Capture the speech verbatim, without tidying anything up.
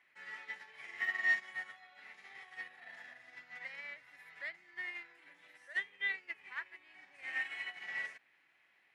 There's spinning, spinning is happening here.